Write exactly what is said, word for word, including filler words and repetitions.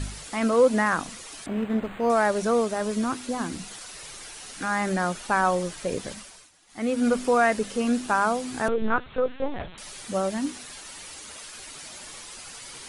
I am old now, and even before I was old I was not young. I am now foul of favour, and even before I became foul I was not so fair. Well then?